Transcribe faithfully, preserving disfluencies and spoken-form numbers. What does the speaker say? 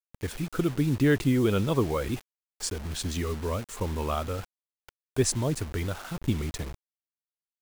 "If he could have been dear to you in another way," said Missus Yeobright from the ladder, "this might have been a happy meeting."